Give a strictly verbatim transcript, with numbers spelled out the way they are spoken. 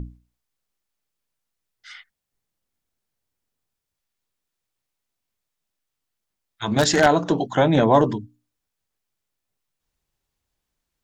طب ماشي، ايه علاقته باوكرانيا برضه؟